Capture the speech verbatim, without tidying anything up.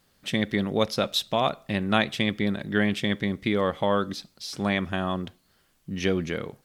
champion What's Up Spot, and night champion Grand Champion P R Hargs Slamhound Jojo.